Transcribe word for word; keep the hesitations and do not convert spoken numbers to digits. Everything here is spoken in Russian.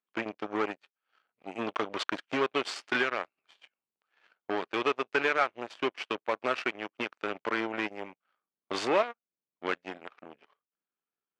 принято говорить, ну, как бы сказать, к ним относятся с толерантностью. Вот. И вот эта толерантность общества по отношению к некоторым проявлениям зла в отдельных людях,